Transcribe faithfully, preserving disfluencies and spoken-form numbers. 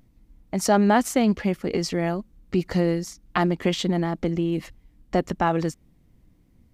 And so I'm not saying pray for Israel because I'm a Christian and I believe that the Bible is